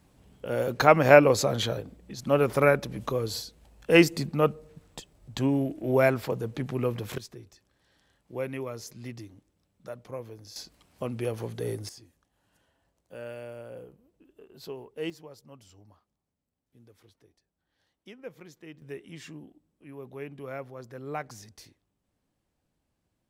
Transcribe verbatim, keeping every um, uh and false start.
uh, come hell or sunshine. It's not a threat because Ace did not do well for the people of the Free State when he was leading that province on behalf of the A N C. Uh, so Ace was not Zuma in the Free State. In the Free State, the issue you were going to have was the laxity